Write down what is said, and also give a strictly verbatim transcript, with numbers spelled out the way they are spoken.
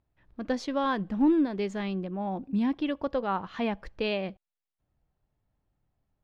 私はどんなデザインでも見飽きることが早くて、